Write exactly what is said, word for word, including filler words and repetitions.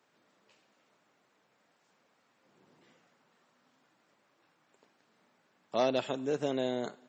قال حدثنا